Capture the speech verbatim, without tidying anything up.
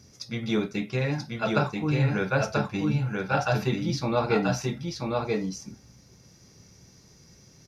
Bibliothécaire, bibliothécaire, le vaste pays, le vaste affaiblit son organisme, affaiblit son organisme.